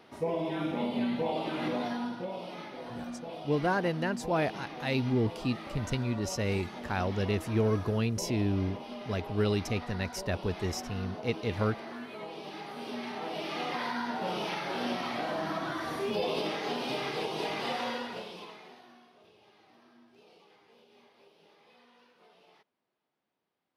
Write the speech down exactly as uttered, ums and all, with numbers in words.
Well, that and that's why I, I will keep continue to say, Kyle, that if you're going to like really take the next step with this team, it, it hurt.